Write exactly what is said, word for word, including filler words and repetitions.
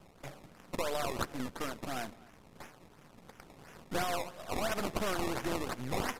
for our lives in the current time. Now, eleven attorneys gave us back